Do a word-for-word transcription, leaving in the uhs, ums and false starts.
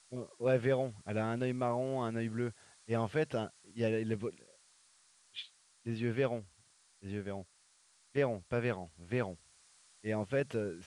Ouais, ouais, Véron. Elle a un œil marron, un œil bleu. Et en fait, hein, il y a les, les yeux Véron. Les yeux Véron. Véron, pas Véran, Véron. Et en fait, euh,